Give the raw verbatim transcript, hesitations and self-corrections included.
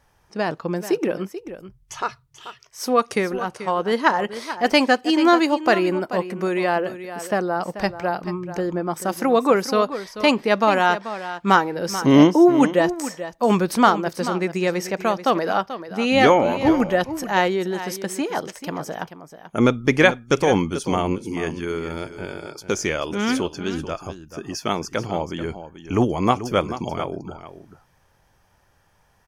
Välkommen Sigrun. Sigrun. Tack, tack. Så kul, Så att, kul ha att ha dig här. Jag tänkte att jag innan tänkte vi hoppar innan in, hoppar in och börjar, börjar ställa och peppra, peppra dig med massa, massa frågor, frågor så, så tänkte jag bara, jag bara Magnus, mm. ordet mm. ombudsman, ombudsman eftersom det är det vi ska det prata om idag. Det ja. ordet är ju lite speciellt kan man säga. Ja, men begreppet, begreppet ombudsman är ju eh, speciellt mm. så tillvida att i svenskan har vi ju lånat väldigt många ord.